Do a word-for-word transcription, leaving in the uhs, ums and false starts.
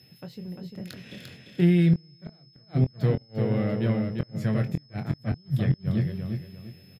Facilmente. E tra l'altro appunto abbiamo, abbiamo siamo partiti da famiglia.